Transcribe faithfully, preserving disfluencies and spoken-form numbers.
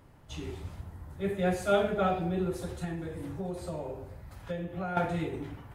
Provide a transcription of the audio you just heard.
If they are sown about the middle of September in Horsehole, then ploughed in,